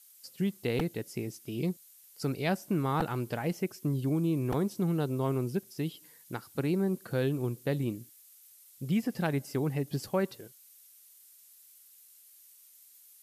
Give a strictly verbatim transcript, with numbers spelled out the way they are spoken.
Street Day, der C S D, zum ersten Mal am dreißigsten Juni neunzehnhundertneunundsiebzig nach Bremen, Köln und Berlin. Diese Tradition hält bis heute.